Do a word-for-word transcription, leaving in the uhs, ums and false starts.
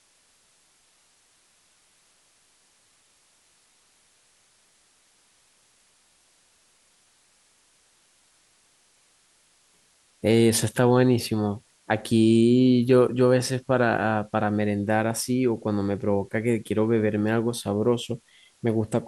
Eh, eso está buenísimo. Aquí yo, yo a veces para, para merendar así o cuando me provoca que quiero beberme algo sabroso, me gusta